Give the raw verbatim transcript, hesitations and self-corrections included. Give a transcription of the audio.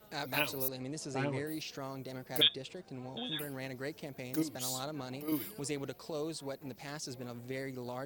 Uh, absolutely. I mean, this is a very strong Democratic district, and Walt Winburn ran a great campaign, spent a lot of money, was able to close what in the past has been a very large